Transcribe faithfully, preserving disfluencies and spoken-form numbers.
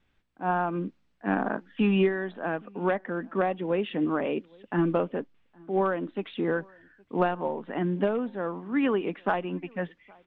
um, uh, few years of record graduation rates, um, both at four and six year levels. And those are really exciting because